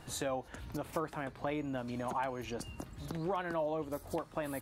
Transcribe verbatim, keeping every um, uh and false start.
So the first time I played in them, you know, I was just running all over the court playing like